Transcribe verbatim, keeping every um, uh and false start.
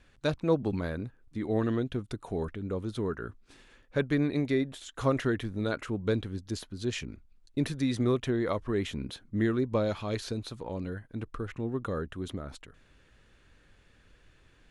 That nobleman, the ornament of the court and of his order, had been engaged, contrary to the natural bent of his disposition, into these military operations merely by a high sense of honour and a personal regard to his master.